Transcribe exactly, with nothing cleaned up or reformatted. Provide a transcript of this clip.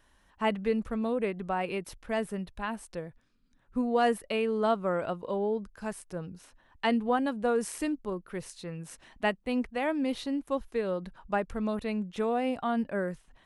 had been promoted by its present pastor, who was a lover of old customs and one of those simple Christians that think their mission fulfilled by promoting joy on earth